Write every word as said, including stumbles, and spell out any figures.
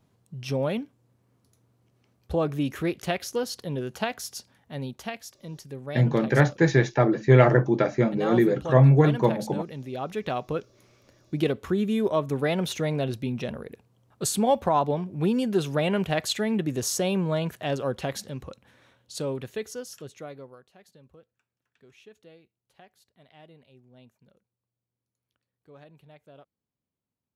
join, plug the create text list into the text, and the text into the random. En contraste, se estableció la reputación de Oliver Cromwell como como into the object output, we get a preview of the random string that is being generated. A small problem, we need this random text string to be the same length as our text input. So to fix this, let's drag over our text input, go Shift A, text, and add in a length node. Go ahead and connect that up.